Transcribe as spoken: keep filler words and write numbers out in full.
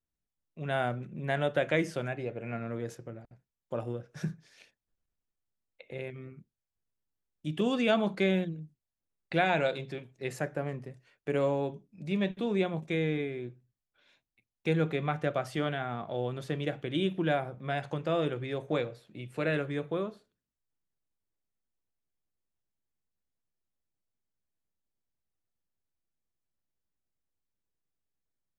Una, una nota acá y sonaría, pero no, no lo voy a hacer por, la- por las dudas. Em, y tú, digamos que, claro, intu- exactamente, pero dime tú, digamos, qué, qué es lo que más te apasiona o no sé, miras películas, me has contado de los videojuegos y fuera de los videojuegos.